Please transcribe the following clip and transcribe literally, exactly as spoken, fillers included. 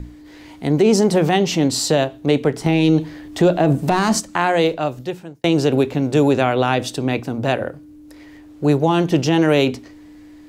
And these interventions uh, may pertain to a vast array of different things that we can do with our lives to make them better. We want to generate